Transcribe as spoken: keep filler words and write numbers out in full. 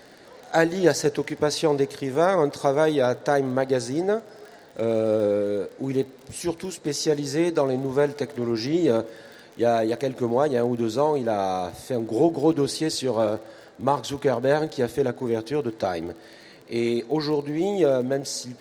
allie à cette occupation d'écrivain un travail à Time Magazine, euh, où il est surtout spécialisé dans les nouvelles technologies. Il y a, il y a quelques mois, il y a un ou deux ans, il a fait un gros, gros dossier sur euh, Mark Zuckerberg qui a fait la couverture de Time. Et aujourd'hui, euh, même s'il